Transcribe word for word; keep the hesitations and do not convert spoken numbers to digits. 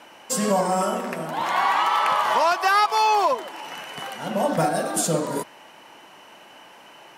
Morin. خودمون. اما بلدم شاید